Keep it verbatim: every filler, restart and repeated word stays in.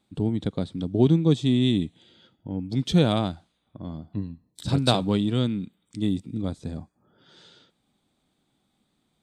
도움이 될 것 같습니다. 모든 것이 어, 뭉쳐야 어, 음, 산다. 그렇죠. 뭐 이런 게 있는 것 같아요.